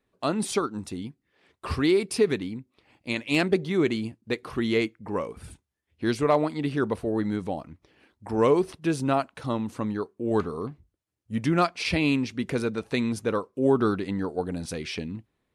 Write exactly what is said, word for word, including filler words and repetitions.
uncertainty, creativity, and ambiguity that create growth. Here's what I want you to hear before we move on. Growth does not come from your order. You do not change because of the things that are ordered in your organization.